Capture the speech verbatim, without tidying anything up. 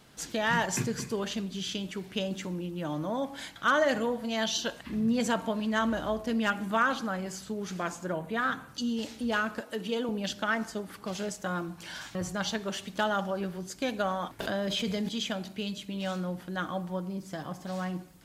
z tych stu osiemdziesięciu pięciu milionów, ale również nie zapominamy o tym, jak ważna jest służba zdrowia i jak wielu mieszkańców korzysta z naszego szpitala wojewódzkiego. siedemdziesiąt pięć milionów na obwodnicę Ostrołęki